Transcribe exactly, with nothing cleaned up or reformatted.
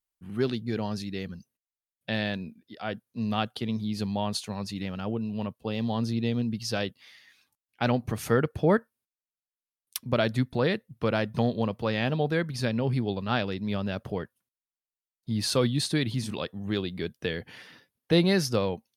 really good on Z Damon. And I'm not kidding, he's a monster on Z Damon. I wouldn't want to play him on Z Damon because I I don't prefer the port, but I do play it. But I don't want to play Animal there because I know he will annihilate me on that port. He's so used to it. He's like really good there. Thing is, though,